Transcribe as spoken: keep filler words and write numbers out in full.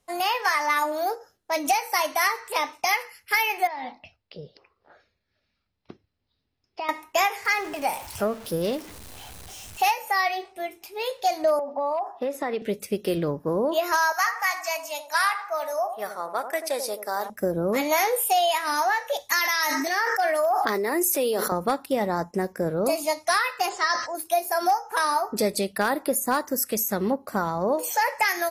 करने वाला हूँ पंजर संहिता चैप्टर हंड्रेड के चैप्टर हंड्रेड ओके। हे सारी पृथ्वी के लोगों हे सारी पृथ्वी के लोगों यहोवा का जय जयकार करो यहोवा का जय जयकार करो आनंद से यहोवा की आराधना करो आनंद से यहोवा की आराधना करो जय जयकार के साथ उसके सम्मुख आओ जय जयकार के साथ उसके सम्मुख आओ चट्टानों